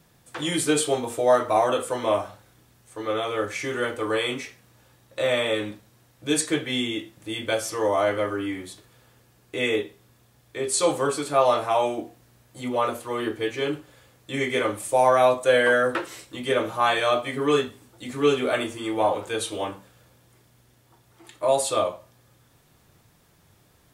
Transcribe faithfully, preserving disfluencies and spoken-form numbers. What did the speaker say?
used this one before. I borrowed it from a from another shooter at the range, and this could be the best thrower I've ever used. It it's so versatile on how you want to throw your pigeon. You could get them far out there. You get them high up. You can really you can really do anything you want with this one. Also,